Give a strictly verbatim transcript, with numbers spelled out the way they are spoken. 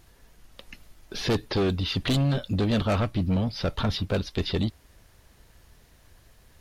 Cette discipline deviendra rapidement sa principale spécialité.